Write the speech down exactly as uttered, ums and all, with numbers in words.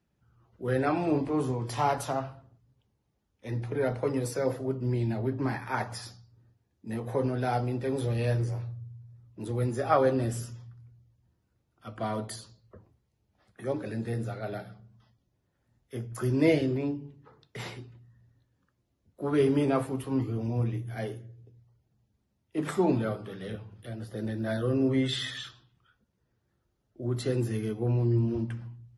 Wena umuntu ozothatha and put it upon yourself with mina, with my art, nekhono lami into engizoyenza, ngizokwenza awareness about yonke lento eyenzakalayo. Ekugcineni kube yimina futhi umdlunguli, ayi ibhlungu leyo nto leyo, you understand, and I don't wish ukuthi yenzeke komunye umuntu.